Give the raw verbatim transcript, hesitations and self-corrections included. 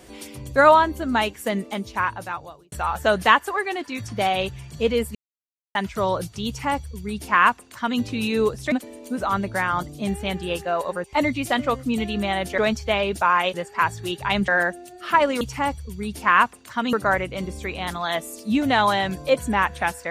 throw on some mics and, and chat about what we saw. So that's what we're going to do today. It is the Central D TEC recap coming to you, who's on the ground in San Diego over Energy Central Community Manager, joined today by this past week. I am sure highly D TEC recap coming regarded industry analyst. You know him. It's Matt Chester.